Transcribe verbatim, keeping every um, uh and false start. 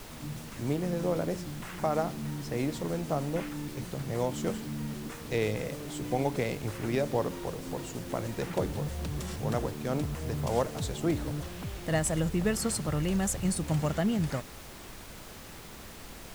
miles de dólares para seguir solventando estos negocios, eh, supongo que influida por, por, por su parentesco y por, por una cuestión de favor hacia su hijo. Tras los diversos problemas en su comportamiento,